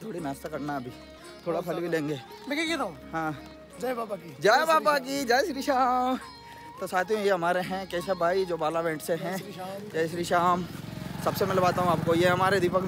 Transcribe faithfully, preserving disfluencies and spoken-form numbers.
थोड़ी नाश्ता करना अभी, थोड़ा फल भी लेंगे। मैं क्या कहता हूँ? हाँ, जय बाबा की, जय बाबा की, जय श्री श्याम। तो साथियों ये हमारे हैं केशव भाई जो बालावेंट से हैं। जय श्री श्याम। सबसे मिलवाता हूँ आपको, ये हमारे दीपक